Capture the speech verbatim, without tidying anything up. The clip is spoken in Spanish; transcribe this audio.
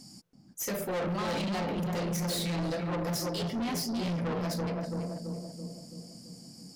Se forma en la cristalización de rocas ígneas y en rocas